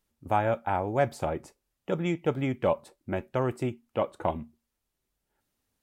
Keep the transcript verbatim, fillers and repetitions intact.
via our website w w w dot medthority dot com.